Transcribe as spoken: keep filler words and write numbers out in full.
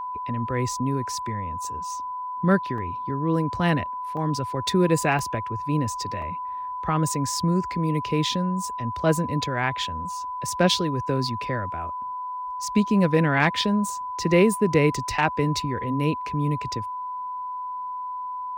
and embrace new experiences. Mercury, your ruling planet, forms a fortuitous aspect with Venus today, promising smooth communications and pleasant interactions, especially with those you care about. Speaking of interactions, today's the day to tap into your innate communicative